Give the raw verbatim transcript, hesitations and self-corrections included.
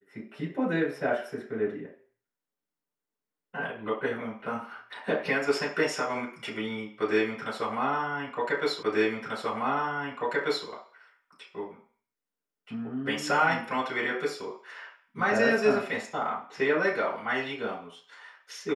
Que que poder você acha que você escolheria? É, boa pergunta. É, porque antes eu sempre pensava muito, tipo, em poder me transformar em qualquer pessoa. Poder me transformar em qualquer pessoa. Tipo, tipo, pensar e Hum, pronto, eu virei a pessoa. Mas aí às vezes eu interessante. penso, tá, seria legal, mas digamos, se